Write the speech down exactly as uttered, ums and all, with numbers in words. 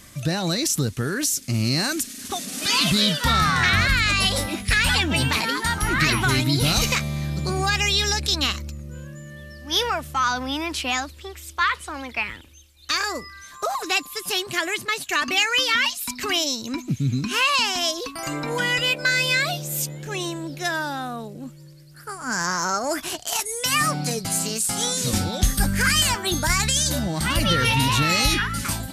ballet slippers, and oh, Baby Bop. Hi. Hi, everybody. Hi, Baby Bop. What are you looking at? We were following a trail of pink spots on the ground. Oh, oh, that's the same color as my strawberry ice cream. Hey, where did my ice cream go? Oh, it melted, Sissy. Oh. Hi, everybody. Oh, hi, hi there, P J.